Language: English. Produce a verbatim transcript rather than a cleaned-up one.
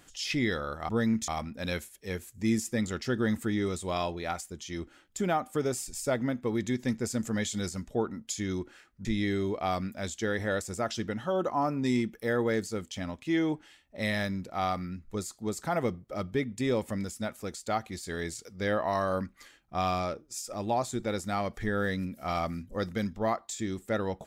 cheer, bring. Um, and if if these things are triggering for you as well, we ask that you tune out for this segment. But we do think this information is important to, to you, um, as Jerry Harris has actually been heard on the airwaves of Channel Q and um, was was kind of a, a big deal from this Netflix docuseries. There are uh, a lawsuit that is now appearing um, or been brought to federal